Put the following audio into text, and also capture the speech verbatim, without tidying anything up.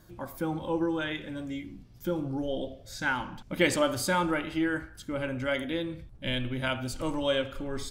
our film overlay, and then the film roll sound. Okay, so I have the sound right here. Let's go ahead and drag it in. And we have this overlay, of course,